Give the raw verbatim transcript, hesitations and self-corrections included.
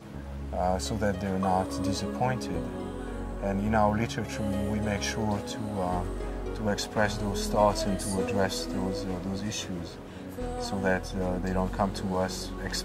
uh, so that they're not disappointed. And in our literature, we make sure to uh, to express those thoughts and to address those uh, those issues, so that uh, they don't come to us